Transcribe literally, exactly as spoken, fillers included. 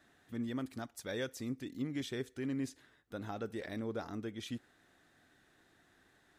Wenn jemand knapp zwei Jahrzehnte im Geschäft drinnen ist, dann hat er die eine oder andere Geschichte.